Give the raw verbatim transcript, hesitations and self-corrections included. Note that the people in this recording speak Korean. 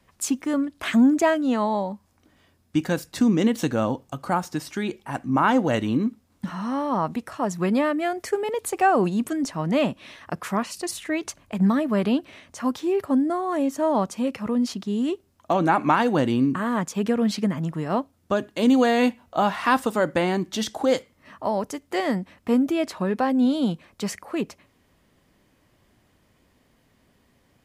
지금 당장이요. Because two minutes ago, across the street at my wedding. 아, because 왜냐하면 two minutes ago, 이 분 전에 across the street at my wedding, 저 길 건너에서 제 결혼식이 Oh, not my wedding. 아, 제 결혼식은 아니고요. But anyway, uh, half of our band just quit. 어, 어쨌든 밴드의 절반이 just quit.